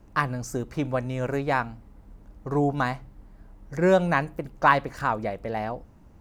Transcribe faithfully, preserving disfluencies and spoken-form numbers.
อ่านหนังสือพิมพ์วันนี้หรือยังรู้ไหมเรื่องนั้นเป็นกลายเป็นข่าวใหญ่ไปแล้ว